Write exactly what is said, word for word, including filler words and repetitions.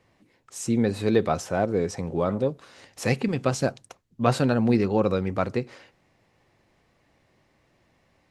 Sí, me suele pasar de vez en cuando. ¿Sabes qué me pasa? Va a sonar muy de gordo de mi parte,